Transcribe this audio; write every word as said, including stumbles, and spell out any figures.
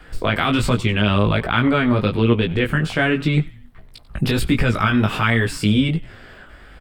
like, I'll just let you know, like, I'm going with a little bit different strategy just because I'm the higher seed.